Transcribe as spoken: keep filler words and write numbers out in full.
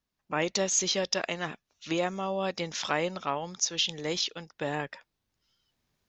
Weiter sicherte eine Wehrmauer den freien Raum zwischen Lech und Berg.